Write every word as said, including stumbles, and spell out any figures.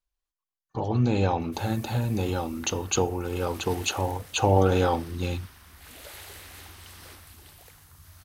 講你又唔聽，聽你又唔做，做你又做錯，錯你又唔認